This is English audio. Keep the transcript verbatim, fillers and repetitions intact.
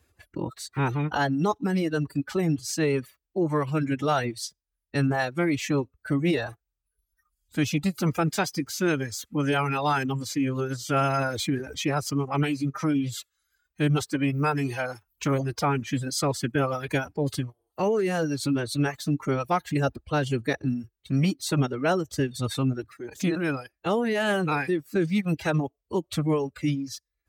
books, mm-hmm. and not many of them can claim to save over a hundred lives in their very short career. So she did some fantastic service with the R N L I, and obviously it was, uh, she was, she had some amazing crews who must have been manning her during the time she was at Selsey-Bill at Baltimore. Oh yeah, there's an, there's an excellent crew. I've actually had the pleasure of getting to meet some of the relatives of some of the crew. Did you really? Oh yeah, nice. they've, they've even come up, up to Royal Keys